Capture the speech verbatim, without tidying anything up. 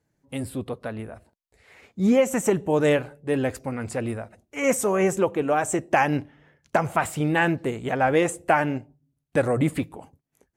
en su totalidad. Y ese es el poder de la exponencialidad. Eso es lo que lo hace tan, tan fascinante y a la vez tan terrorífico.